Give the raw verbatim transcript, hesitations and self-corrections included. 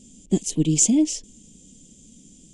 That's what he says.